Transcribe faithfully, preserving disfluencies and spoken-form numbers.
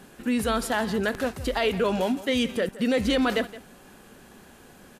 prise en charge nag ci ay doomam te it dina jéem a def